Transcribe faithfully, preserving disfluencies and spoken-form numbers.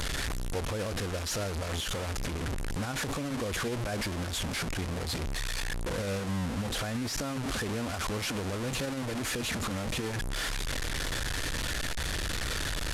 بابهای آتل وسط از ورزشگاه رفت بیرون. من فکر کنم گاکپو بدجوری مسئول شد توی این بازی. مطمئن نیستم، خیلی هم اخبارش رو دنبال نکردم، ولی فکر میکنم که